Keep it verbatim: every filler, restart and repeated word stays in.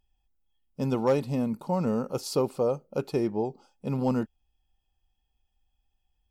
In the right hand corner a sofa, a table, and one or